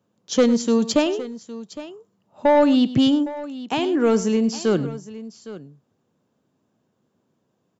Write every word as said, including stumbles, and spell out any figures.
Chen Su-cheng, Ho Yiping, and Rosaline Sun.